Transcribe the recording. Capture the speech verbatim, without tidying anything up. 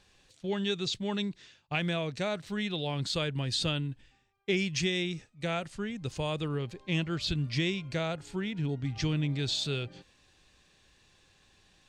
California this morning. I'm Al Gottfried alongside my son A J Gottfried, the father of Anderson J. Gottfried, who will be joining us uh,